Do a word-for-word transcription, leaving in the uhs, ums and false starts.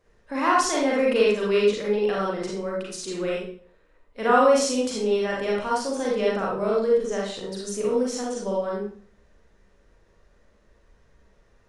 Perhaps I never gave the wage-earning element in work its due weight. It always seemed to me that the apostle's idea about worldly possessions was the only sensible one.